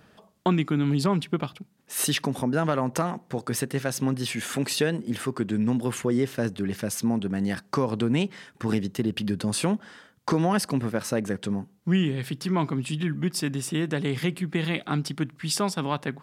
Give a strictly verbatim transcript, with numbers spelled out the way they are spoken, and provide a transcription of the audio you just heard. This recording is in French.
en économisant un petit peu partout. Si je comprends bien, Valentin, pour que cet effacement diffus fonctionne, il faut que de nombreux foyers fassent de l'effacement de manière coordonnée pour éviter les pics de tension. Comment est-ce qu'on peut faire ça exactement ? Oui, effectivement, comme tu dis, le but c'est d'essayer d'aller récupérer un petit peu de puissance à droite à gauche.